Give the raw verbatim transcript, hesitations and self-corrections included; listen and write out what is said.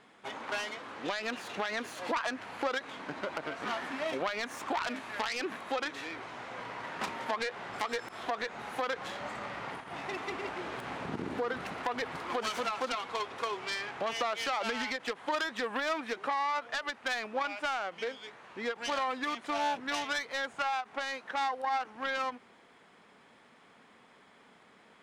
Banging. Wanging, swinging, squatting, footage. Wanging, squatting, banging, footage. Fuck it, fuck it, fuck it, footage. Footage, fuck it, footage, footage, footage. Shot, coast to coast, man. One star shot, man. You get your footage, your rims, your cars, everything one time, bitch. You get put on YouTube, music, inside paint, car wash, rims.